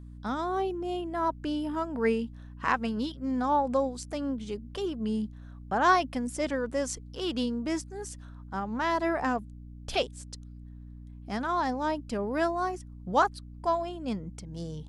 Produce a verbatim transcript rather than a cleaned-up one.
I may not be hungry, having eaten all those things you gave me, but I consider this eating business a matter of taste, and I like to realize what's going into me.